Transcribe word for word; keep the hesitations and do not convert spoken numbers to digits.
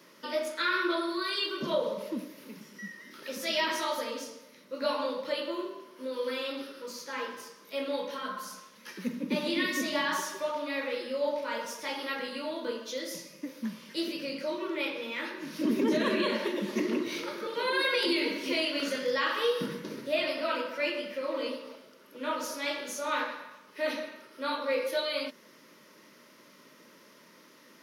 It's unbelievable. You see, us Aussies, we've got more people, more land, more states, and more pubs. And you don't see us flocking over to your place, taking over your beaches. If you could call them that now, do you? Blimey, you Kiwis are lucky. You haven't got any creepy crawly. Not a snake in sight. Not reptilian.